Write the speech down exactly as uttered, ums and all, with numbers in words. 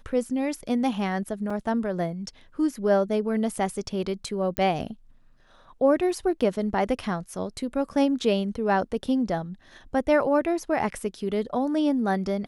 prisoners in the hands of Northumberland, whose will they were necessitated to obey. Orders were given by the council to proclaim Jane throughout the kingdom, but their orders were executed only in London